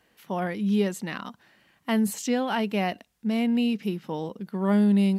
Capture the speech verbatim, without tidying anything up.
for years now, and still I get many people groaning